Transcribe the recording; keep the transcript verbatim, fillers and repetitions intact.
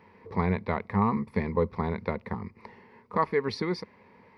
planet dot com, fanboy planet dot com. Coffee ever suicide?